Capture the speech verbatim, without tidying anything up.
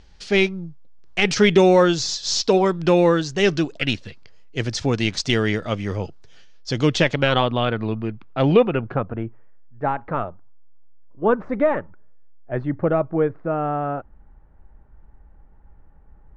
thing, entry doors, storm doors. They'll do anything if it's for the exterior of your home. So go check them out online at aluminum company dot com. Once again, as you put up with... Uh,